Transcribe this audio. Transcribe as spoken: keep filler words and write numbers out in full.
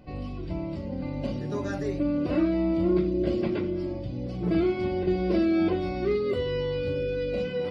Ito, Kati.